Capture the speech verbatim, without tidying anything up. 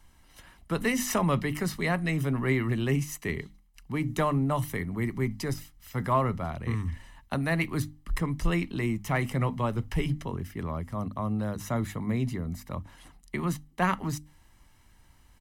But this summer, because we hadn't even re-released it, we'd done nothing. We we just forgot about it. Mm. And then it was completely taken up by the people, if you like, on, on uh, social media and stuff. It was, that was